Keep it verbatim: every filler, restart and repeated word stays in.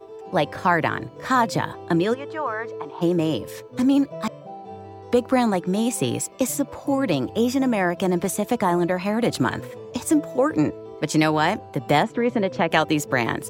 Like Cardon, Kaja, Amelia George, and Hey Mave. I mean, a big brand like Macy's is supporting Asian American and Pacific Islander Heritage Month. It's important. But you know what? The best reason to check out these brands